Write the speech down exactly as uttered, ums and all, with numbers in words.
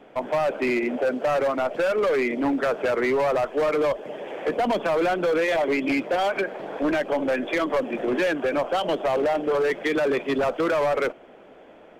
Con Fati intentaron hacerlo y nunca se arribó al acuerdo. Estamos hablando de habilitar una convención constituyente, no estamos hablando de que la legislatura va a